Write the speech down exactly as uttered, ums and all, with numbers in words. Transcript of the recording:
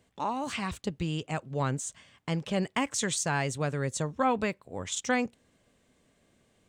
all have to be at once and can exercise, whether it's aerobic or strength